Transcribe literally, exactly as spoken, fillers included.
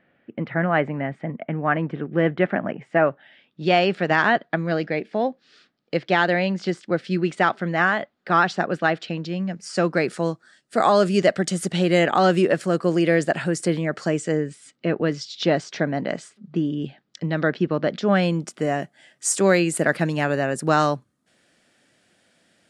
internalizing this and, and wanting to live differently. So yay for that. I'm really grateful. If gatherings just were a few weeks out from that, gosh, that was life-changing. I'm so grateful for all of you that participated, all of you I F local leaders that hosted in your places. It was just tremendous. The number of people that joined, the stories that are coming out of that as well.